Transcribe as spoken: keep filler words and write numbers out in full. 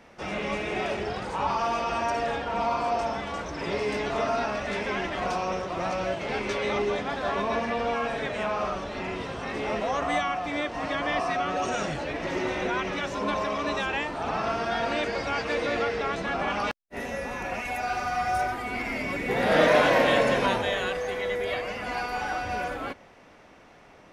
और भी आरती में पूजा में सेवा आरतियाँ सुंदर से होने जा रहे हैं। अनेक प्रकार के जो भक्त